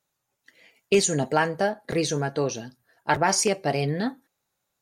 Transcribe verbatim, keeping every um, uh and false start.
És una planta rizomatosa, herbàcia perenne,